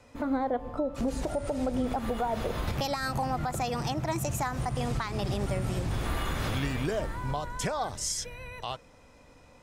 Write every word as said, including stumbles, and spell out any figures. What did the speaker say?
Pangarap ko, gusto ko pong maging abogado. Kailangan kong mapasa yung entrance exam pati yung panel interview. Lilet Matias at